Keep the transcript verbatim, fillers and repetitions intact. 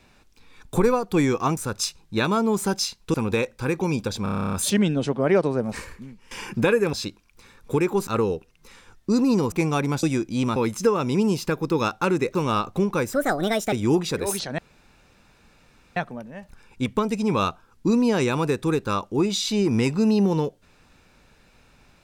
これはという暗殺山の幸としたのでタレコミいたします。市民の諸君ありがとうございます、うん、誰でもしこれこそあろう海の危険がありましたという言い回しを一度は耳にしたことがあるでとが今回捜査をお願いした容疑者です。容疑者ね、あくまでね。一般的には海や山で採れた美味しい恵み物